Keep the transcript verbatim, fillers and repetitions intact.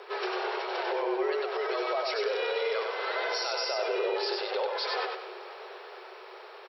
We're in the Bruno Battery on the um, south side of the Old City Docks.